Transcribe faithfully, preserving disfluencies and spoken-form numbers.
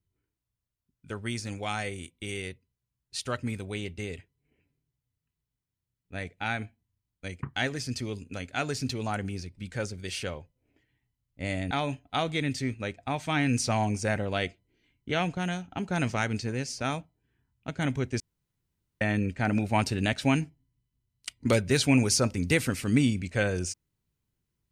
the reason why it struck me the way it did. Like I'm like I listen to a, like I listen to a lot of music because of this show. And I'll I'll get into like I'll find songs that are like, yeah, I'm kind of I'm kind of vibing to this. I'll I'll kind of put this and kind of move on to the next one. But this one was something different for me because